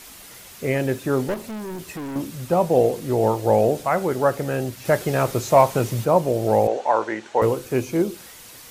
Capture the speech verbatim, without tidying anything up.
And if you're looking to double your rolls, I would recommend checking out the Softness Double Roll R V Toilet Tissue.